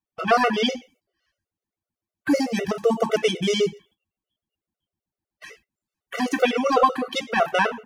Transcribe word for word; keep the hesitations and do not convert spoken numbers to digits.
แต่วันนี้ก็ยังเห็นทำตัวปกติดีใครจะไปรู้ล่ะว่าเขาคิดแบบนั้น